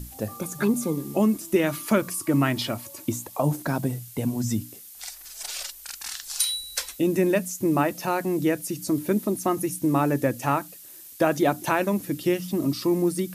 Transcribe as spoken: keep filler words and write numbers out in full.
des Einzelnen und der Volksgemeinschaft ist Aufgabe der Musik. In den letzten Maitagen jährt sich zum fünfundzwanzigsten Male der Tag, da die Abteilung für Kirchen- und Schulmusik